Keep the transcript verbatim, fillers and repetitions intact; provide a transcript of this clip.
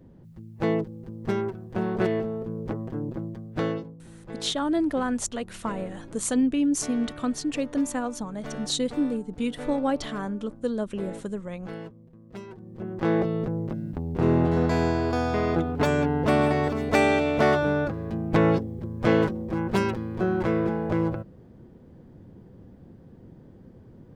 It shone and glanced like fire. The sunbeams seemed to concentrate themselves on it, and certainly the beautiful white hand looked the lovelier for the ring.